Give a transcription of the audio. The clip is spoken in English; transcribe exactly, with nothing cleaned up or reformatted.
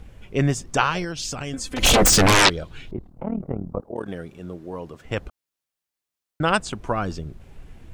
In this dire science fiction scenario, it's anything but ordinary in the world of hip-hop. Not surprising